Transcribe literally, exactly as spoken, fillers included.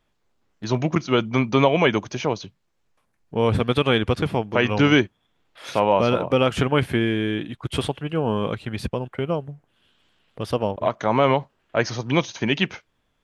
Ils ont beaucoup de... ouais, Don- Donnarumma, il doit coûter cher aussi. Ouais, ça m'étonnerait, il est pas très fort, Enfin, il Donnarumma. devait. Ça va, Bah, ça là, va. bah là, actuellement, il fait, il coûte soixante millions, euh, Hakimi, c'est pas non plus énorme, hein. Bah, ça va, en vrai. Ah, quand même, hein. Avec soixante millions, tu te fais une équipe.